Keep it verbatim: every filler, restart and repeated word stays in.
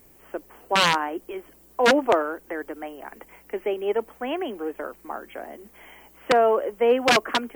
supply is over their demand because they need a planning reserve margin. So they will come to